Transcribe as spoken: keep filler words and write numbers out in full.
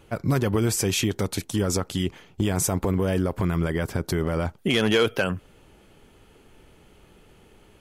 Nagyjából össze is írtad, hogy ki az, aki ilyen szempontból egy lapon emlegethető vele. Igen, ugye öten.